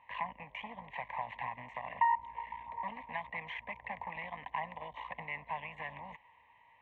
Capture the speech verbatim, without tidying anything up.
kranken Tieren verkauft haben soll. Und nach dem spektakulären Einbruch in den Pariser Louvre